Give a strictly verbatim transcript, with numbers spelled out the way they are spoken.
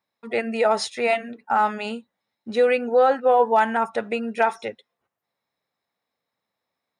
in the Austrian army during World War One after being drafted.